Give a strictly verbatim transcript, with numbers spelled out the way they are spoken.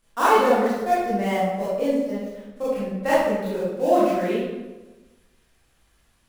I don't respect a man, for instance, for confessing to a forgery."